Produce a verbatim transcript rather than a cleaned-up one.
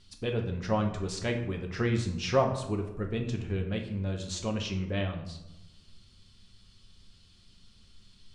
It's better than trying to escape where the trees and shrubs would have prevented her making those astonishing bounds.